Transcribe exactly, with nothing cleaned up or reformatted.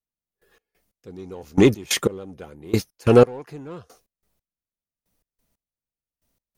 Da ni'n ofni disgwyl amdani tan ar ôl cino.